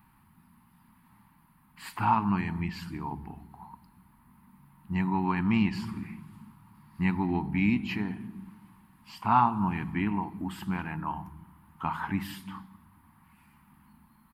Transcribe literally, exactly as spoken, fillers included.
Stalno je mislio o Bogu. Njegovo je misli, njegovo biće stalno je bilo usmjereno ka Hristu.